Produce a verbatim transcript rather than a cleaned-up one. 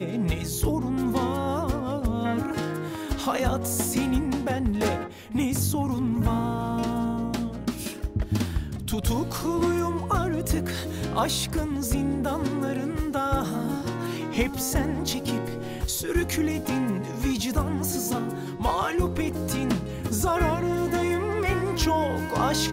Ne sorun var? Hayat senin benle ne sorun var? Tutukluyum artık aşkın zindanlarında. Hep sen çekip sürükledin, vicdansıza mağlup ettin. Zarardayım en çok aşk